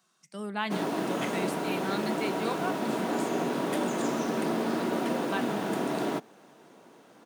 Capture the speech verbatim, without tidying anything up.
todo el año. Entonces, eh, normalmente yoga, vale.